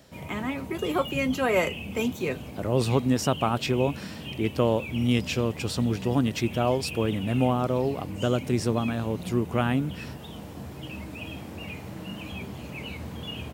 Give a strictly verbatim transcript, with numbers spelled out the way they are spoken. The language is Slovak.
And I really hope you enjoy it. Thank you. Rozhodne sa páčilo. Je to niečo, čo som už dlho nečítal, spojenie memoárov a beletrizovaného true crime.